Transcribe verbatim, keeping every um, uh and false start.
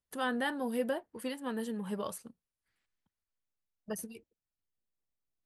تبقى عندها موهبة، وفي ناس ما عندهاش الموهبة اصلا. بس بي...